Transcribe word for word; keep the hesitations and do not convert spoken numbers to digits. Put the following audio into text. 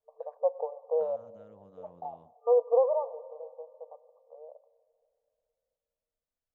こちらステップを置いて、ああ、なるほどなるほど。そういうプログラムを練習してたっぽくて、